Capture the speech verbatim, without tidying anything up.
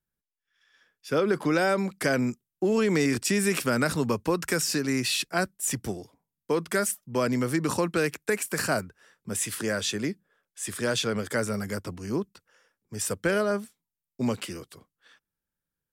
שלום לכולם, כאן אורי מאיר צ'יזיק, ואנחנו בפודקאסט שלי שעת סיפור. פודקאסט בו אני מביא בכל פרק טקסט אחד מהספרייה שלי, ספרייה של המרכז להנהגת הבריאות, מספר עליו ומכיר אותו.